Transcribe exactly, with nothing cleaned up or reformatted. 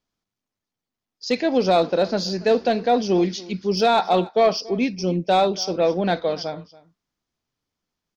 Sé que vosaltres necessiteu tancar els ulls i posar el cos horitzontal sobre alguna cosa.